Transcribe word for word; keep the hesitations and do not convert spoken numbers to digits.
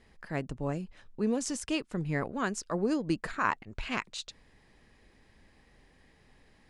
cried the boy. "We must escape from here at once, or we will be caught and patched."